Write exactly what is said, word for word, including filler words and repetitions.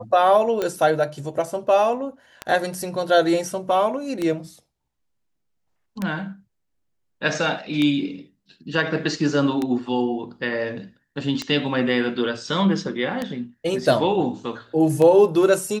São Paulo, eu saio daqui, vou para São Paulo, aí a gente se encontraria em São Paulo e iríamos. É. Essa, e já que está pesquisando o voo, é, a gente tem alguma ideia da duração dessa viagem? Desse Então, voo? o voo dura